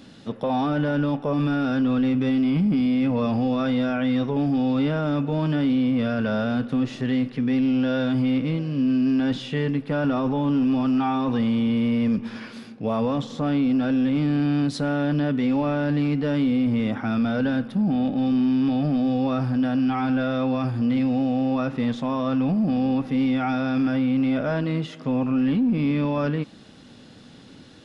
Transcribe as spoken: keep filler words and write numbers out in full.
قال لقمان لابنه وهو يعظه يا بني لا تشرك بالله إن الشرك لظلم عظيم ووصينا الإنسان بوالديه حملته أمه وهنا على وهن وفصاله في عامين أن اشكر لي ولي